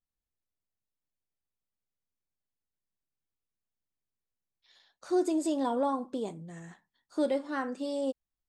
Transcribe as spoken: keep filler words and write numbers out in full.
คือจริงๆแล้วลองเปลี่ยนนะคือด้วยความที่